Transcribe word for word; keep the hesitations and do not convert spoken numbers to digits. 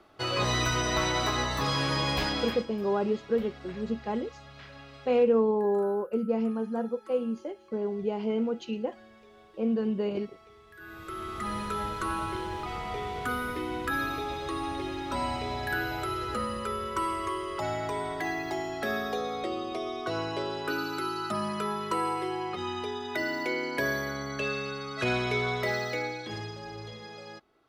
Porque tengo varios proyectos musicales, pero el viaje más largo que hice fue un viaje de mochila en donde el